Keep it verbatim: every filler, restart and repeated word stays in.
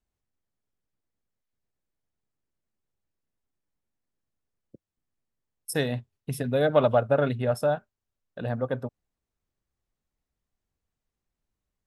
Sí, y siento que por la parte religiosa, el ejemplo que tú,